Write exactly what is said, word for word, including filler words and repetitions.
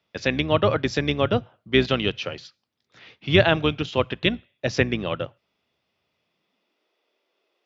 ascending order or descending order based on your choice. Here I am going to sort it in ascending order.